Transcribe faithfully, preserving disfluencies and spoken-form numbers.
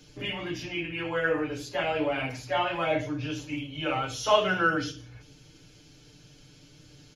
People that you need to be aware of are the scallywags. Scallywags were just the uh, Southerners